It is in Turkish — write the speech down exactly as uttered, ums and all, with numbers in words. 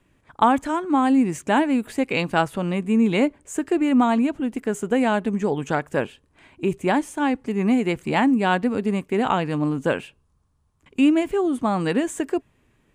Artan mali riskler ve yüksek enflasyon nedeniyle sıkı bir maliye politikası da yardımcı olacaktır. İhtiyaç sahiplerini hedefleyen yardım ödenekleri ayrılmalıdır. I M F uzmanları sıkı